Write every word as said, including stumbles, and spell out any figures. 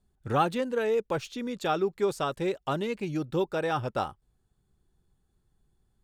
રાજેન્દ્રએ પશ્ચિમી ચાલુક્યો સાથે અનેક યુદ્ધો કર્યાં હતાં.